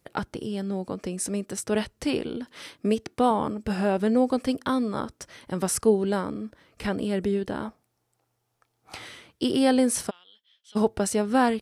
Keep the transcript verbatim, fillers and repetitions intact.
att det är någonting som inte står rätt till. Mitt barn behöver någonting annat än vad skolan kan erbjuda. I Elins fall så hoppas jag verkligen